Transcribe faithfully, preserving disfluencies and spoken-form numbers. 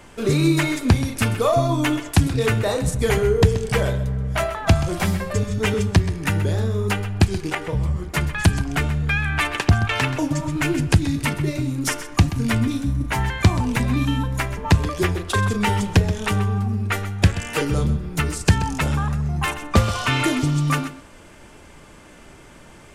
Lead me to go to a dance, girl. Are you coming down to the party tonight? I want you to dance with me, only me. You're gonna check me down at Columbus tonight. Come on.